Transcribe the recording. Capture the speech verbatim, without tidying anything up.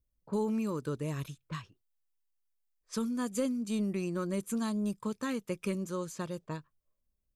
光明度でありたい。そんな全人類の熱願に応えて建造された